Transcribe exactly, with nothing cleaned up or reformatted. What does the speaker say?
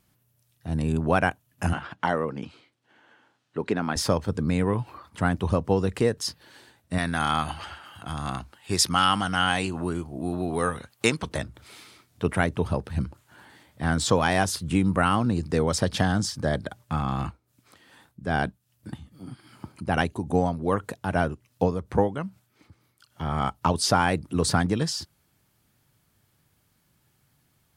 And what a uh, irony. Looking at myself at the mirror, trying to help other kids. And uh, uh, his mom and I, we, we were impotent to try to help him. And so I asked Jim Brown if there was a chance that uh, that that I could go and work at another program uh, outside Los Angeles.